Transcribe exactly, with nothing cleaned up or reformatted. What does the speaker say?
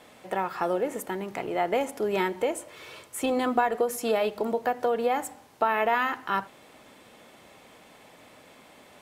Trabajadores están en calidad de estudiantes, sin embargo, sí hay convocatorias para